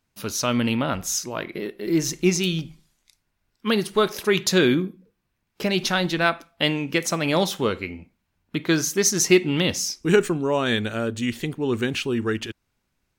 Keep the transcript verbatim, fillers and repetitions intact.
for so many months. Like, is is he... I mean, it's worked three two. Can he change it up and get something else working? Because this is hit and miss. We heard from Ryan. Uh, do you think we'll eventually reach a